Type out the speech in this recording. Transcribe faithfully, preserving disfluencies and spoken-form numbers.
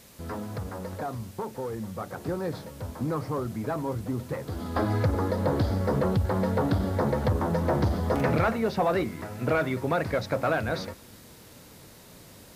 Tampoco en vacaciones nos olvidamos de usted. Radio Sabadell, Radio Comarques Catalanes,